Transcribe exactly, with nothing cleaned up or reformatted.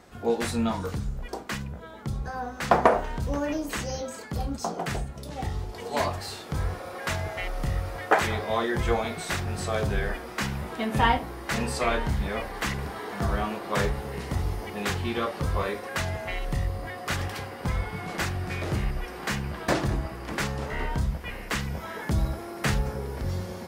What was the number? Um, forty-six inches. Plus. Okay, all your joints inside there. Inside? Inside, yep. And around the pipe. Then you heat up the pipe.